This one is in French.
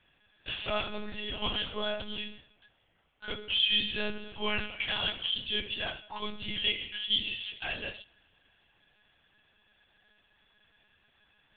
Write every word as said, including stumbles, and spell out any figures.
femmes ayant répondu comme Suzanne Boilcard qui devient co-directrice à la